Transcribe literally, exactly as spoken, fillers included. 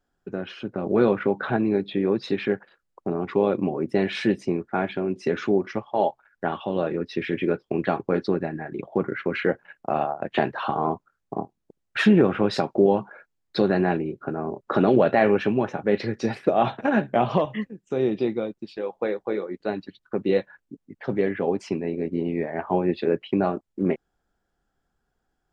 是的，是的，我有时候看那个剧，尤其是可能说某一件事情发生结束之后，然后了，尤其是这个佟掌柜坐在那里，或者说是呃展堂啊、甚至有时候小郭坐在那里，可能可能我带入的是莫小贝这个角色啊，然后所以这个就是会会有一段就是特别特别柔情的一个音乐，然后我就觉得听到每